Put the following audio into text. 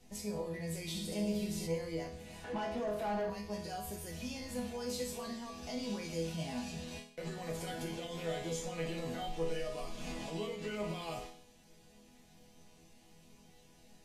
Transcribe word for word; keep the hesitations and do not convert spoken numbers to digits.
organizations in the Houston area. MyPillow founder Mike Lindell says that he and his employees just want to help any way they can. Everyone affected down there, I just want to give them help where they have a, a little bit of a